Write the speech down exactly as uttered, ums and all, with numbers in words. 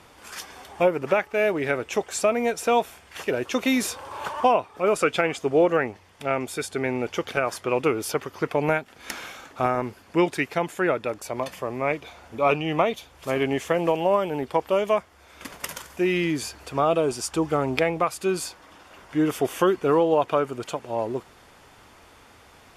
Over the back there we have a chook sunning itself. G'day chookies. Oh, I also changed the watering um, system in the chook house, but I'll do a separate clip on that. Um, wilty comfrey, I dug some up for a mate, a new mate, made a new friend online and he popped over. These tomatoes are still going gangbusters. Beautiful fruit, they're all up over the top. Oh look.